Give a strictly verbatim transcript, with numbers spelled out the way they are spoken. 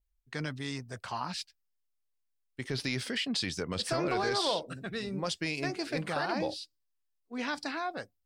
going to be the cost? Because the efficiencies that must it's come out of this I mean, must be in- think of it, incredible. Guys. We have to have it.